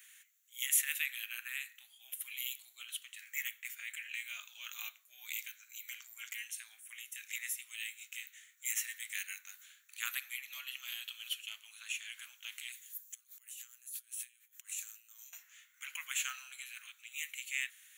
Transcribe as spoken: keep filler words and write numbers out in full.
ये सिर्फ एक एरर है, तो होपफुली गूगल इसको जल्दी रेक्टिफाई कर लेगा और आपको एक ईमेल गूगल के एंड से होपफुली जल्दी रिसीव हो जाएगी कि ये सिर्फ एक एरर था। जहाँ तक मेरी नॉलेज में आया तो मैंने सोचा आप लोगों के साथ शेयर करूँ ताकि परेशान इस वजह से वो परेशान ना हो। बिल्कुल परेशान होने की ज़रूरत नहीं है, ठीक है।